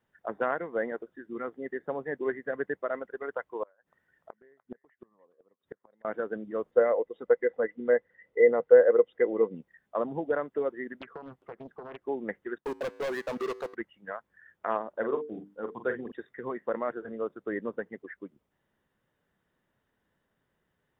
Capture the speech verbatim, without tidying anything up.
A zároveň, a to chci zdůraznit, je samozřejmě důležité, aby ty parametry byly takové, aby nepoškozovaly evropské farmáře a zemědělce, a o to se také snažíme i na té evropské úrovni. Ale mohu garantovat, že kdybychom s Latinskou Amerikou nechtěli spolupracovat, že tam dorosta bude Čína a Evropu, potažmo českého i farmáře zemědělce to jednoznačně poškodí.